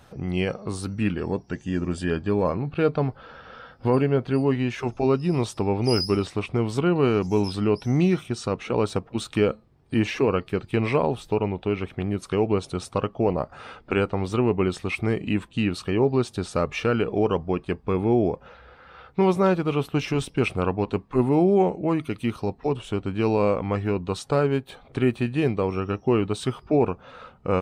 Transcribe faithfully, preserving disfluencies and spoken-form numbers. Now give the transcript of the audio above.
не сбили. Вот такие, друзья, дела. Ну, при этом во время тревоги еще в полодиннадцатого вновь были слышны взрывы, был взлет МиГ и сообщалось о пуске еще ракет «Кинжал» в сторону той же Хмельницкой области с Таркона. При этом взрывы были слышны и в Киевской области, сообщали о работе ПВО. Ну, вы знаете, даже в случае успешной работы ПВО, ой, каких хлопот все это дело могет доставить. Третий день, да уже какой, до сих пор